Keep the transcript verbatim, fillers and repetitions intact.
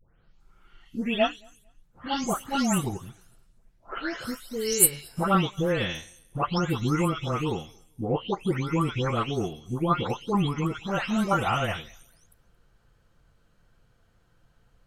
우리랑 한번 하는 거거든. 그치. 하다못해 마판에서 물건을 팔아도 뭐 어떻게 물건이 되어라고 누구한테 어떤 물건을 팔아야 하는가를 알아야 해.